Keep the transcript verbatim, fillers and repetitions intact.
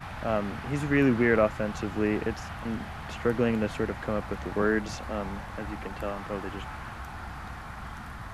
Um, he's really weird offensively. It's I'm struggling to sort of come up with the words. Um, as you can tell, I'm probably just